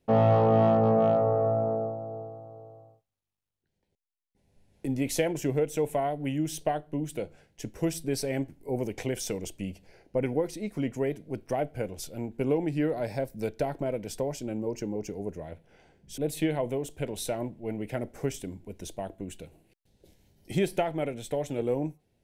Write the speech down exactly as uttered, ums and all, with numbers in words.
In the examples you heard so far, we use Spark Booster to push this amp over the cliff, so to speak. But it works equally great with drive pedals. And below me here I have the Dark Matter Distortion and Mojo Mojo Overdrive. So let's hear how those pedals sound when we kind of push them with the Spark Booster. Here's Dark Matter Distortion alone.